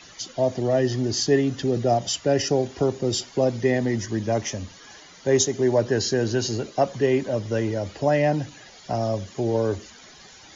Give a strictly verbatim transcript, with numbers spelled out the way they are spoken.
authorizing the city to adopt special purpose flood damage reduction. Basically what this is, this is an update of the uh, plan uh, for